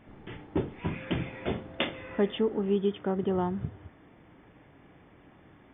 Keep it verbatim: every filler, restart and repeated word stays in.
хочу увидеть как дела